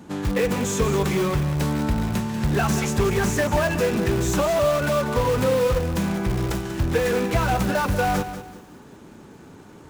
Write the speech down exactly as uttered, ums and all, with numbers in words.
En un solo guión, las historias se vuelven de un solo color, pero en cada plaza